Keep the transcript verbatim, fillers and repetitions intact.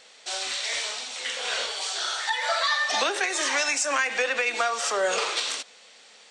Blueface is really somebody bitter baby mother for real.